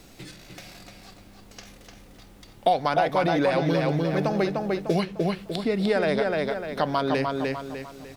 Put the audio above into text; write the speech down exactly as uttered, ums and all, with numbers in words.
ออกมาได้ก็ดีแล้วมึงไม่ต้องไปต้องไปโอ๊ยโอ๊ยเฮี้ยเฮี้ยอะไรกันกับมันเลย